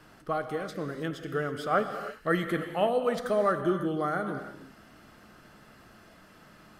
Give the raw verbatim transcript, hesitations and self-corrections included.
podcast on our Instagram site, or you can always call our Google line.